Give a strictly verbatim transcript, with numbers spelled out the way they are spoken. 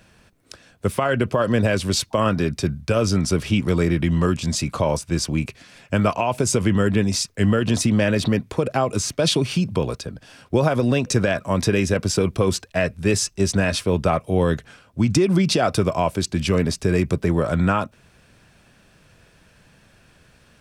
The fire department has responded to dozens of heat-related emergency calls this week, and the Office of Emergency, Emergency Management put out a special heat bulletin. We'll have a link to that on today's episode post at this is nashville dot org. We did reach out to the office to join us today, but they were not